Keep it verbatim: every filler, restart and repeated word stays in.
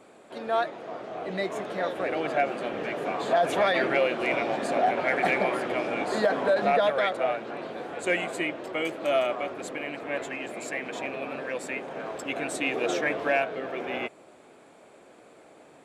Nut, it makes it carefree. It always happens on the big fish. That's right. You're really leaning on something. Everything wants to come loose. Yeah, that, you got that right. Time. So you see both uh, both the spinning and conventional use the same machine aluminum reel seat. You can see the shrink wrap over the